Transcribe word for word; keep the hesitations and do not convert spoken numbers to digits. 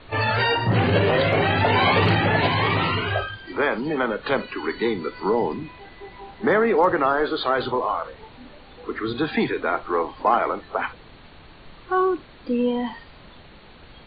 Then, in an attempt to regain the throne, Mary organized a sizable army, which was defeated after a violent battle. Oh, dear.